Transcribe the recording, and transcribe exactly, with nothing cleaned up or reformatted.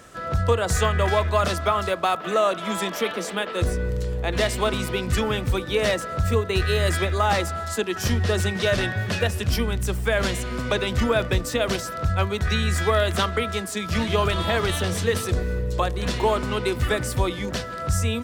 Put us under what God is bounded by blood, using trickish methods. And that's what he's been doing for years. Fill their ears with lies so the truth doesn't get in. That's the true interference. But then you have been cherished. And with these words I'm bringing to you your inheritance. Listen, but the God know they vex for you. See